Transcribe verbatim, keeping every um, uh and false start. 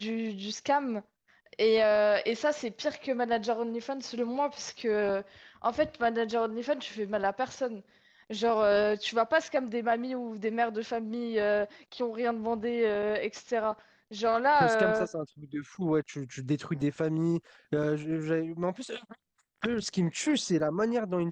du, du scam. Et, euh, et ça, c'est pire que Manager OnlyFans selon moi, parce que en fait, Manager OnlyFans, tu fais mal à personne. Genre, euh, tu vas pas scam des mamies ou des mères de famille euh, qui ont rien demandé, euh, et cetera. Genre là, Le scam, euh, ça, c'est un truc de fou. Ouais, tu, tu détruis des familles. Euh, je- j'ai- Mais en plus, euh, ce qui me tue, c'est la manière dont ils